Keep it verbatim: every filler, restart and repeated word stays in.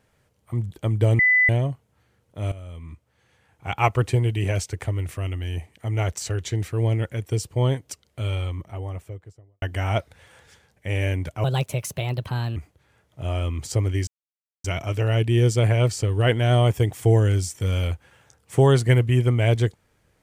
I'm I'm done now. Um, opportunity has to come in front of me. I'm not searching for one at this point. Um, I want to focus on what I got, and I would like to expand upon um, some of these other ideas I have. So right now, I think four is the four is going to be the magic